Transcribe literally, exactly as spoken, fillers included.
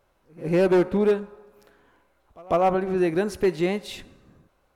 Reabertura. A palavra livre de grande expediente.